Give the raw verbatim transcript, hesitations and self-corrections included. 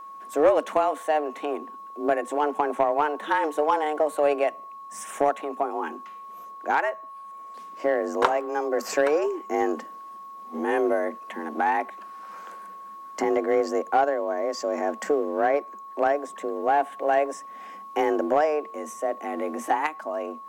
It's a rule of twelve seventeen, but it's one point four one times the one angle, so we get fourteen point one. Got it? Here's leg number three, and remember, turn it back ten degrees the other way, so we have two right legs, two left legs, and the blade is set at exactly